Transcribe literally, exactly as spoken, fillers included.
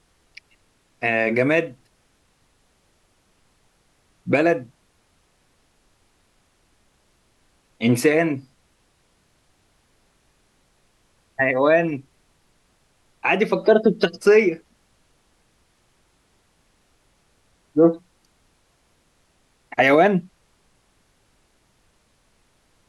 آه جماد. بلد. إنسان. حيوان. عادي فكرت بشخصية. شوف. حيوان.